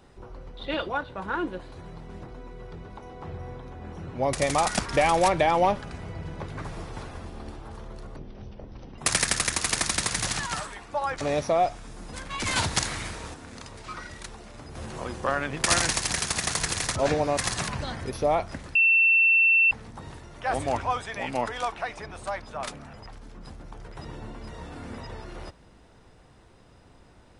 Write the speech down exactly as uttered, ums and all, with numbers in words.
Shit, watch behind us. One came out. Down one, down one. On the inside. Oh, he's burning, he's burning. Other one on. Good shot. Gas one more. Closing one in. More. Relocating the safe zone.